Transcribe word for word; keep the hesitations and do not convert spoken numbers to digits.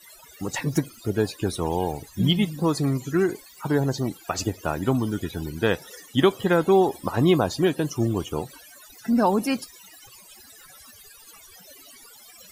뭐 잔뜩 배달시켜서 이 리터 생주를 하루에 하나씩 마시겠다 이런 분들 계셨는데 이렇게라도 많이 마시면 일단 좋은 거죠. 근데 어제